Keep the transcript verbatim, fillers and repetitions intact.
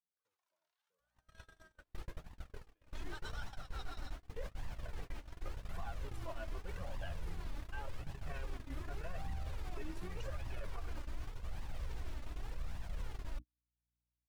Five foot five, what they call that. Out in Japan with you coming at. Ladies, who are you trying to get a puppet?